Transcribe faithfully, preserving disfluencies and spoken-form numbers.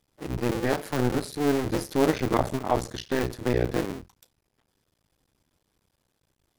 den wertvollen Rüstungen und historische Waffen ausgestellt werden.